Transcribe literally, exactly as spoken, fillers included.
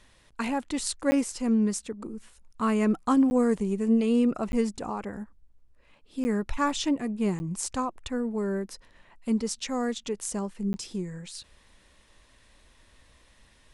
I have disgraced him, Mister Booth. I am unworthy the name of his daughter." Here passion again stopped her words and discharged itself in tears.